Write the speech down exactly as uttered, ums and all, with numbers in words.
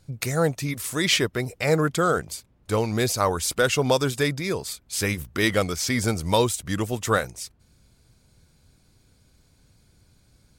guaranteed free shipping and returns. Don't miss our special Mother's Day deals. Save big on the season's most beautiful trends.